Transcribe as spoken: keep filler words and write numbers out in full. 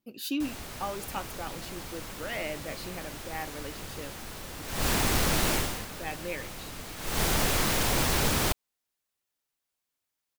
She always talked about when she was with Brad that she had a bad relationship, bad marriage.